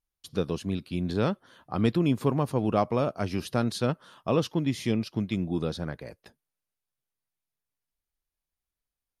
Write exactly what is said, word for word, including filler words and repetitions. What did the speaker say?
de dos mil quinze, emet un informe favorable ajustant-se a les condicions contingudes en aquest.